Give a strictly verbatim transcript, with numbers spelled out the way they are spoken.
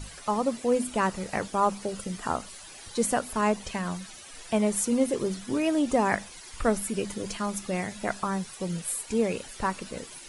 All the boys gathered at Rob Fulton's house, just outside town, and as soon as it was really dark, proceeded to the town square, their arms full of mysterious packages.